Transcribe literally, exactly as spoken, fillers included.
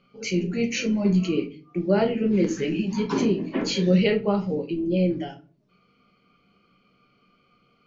uruti rw'icumu rye rwari rumeze nk'igiti kiboherwaho imyenda